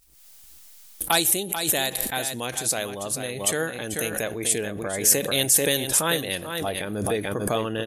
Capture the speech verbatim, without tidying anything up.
I think I that think as that much as I love nature, nature and think that we should embrace it and spend time in it, like I'm a big proponent